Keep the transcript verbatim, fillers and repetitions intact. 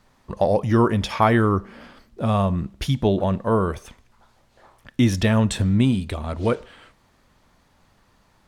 all your entire um, people on earth is down to me, God. What